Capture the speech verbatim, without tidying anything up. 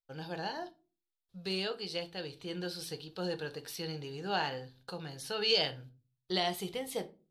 ¿No es verdad? Veo que ya está vistiendo sus equipos de protección individual. Comenzó bien. La asistencia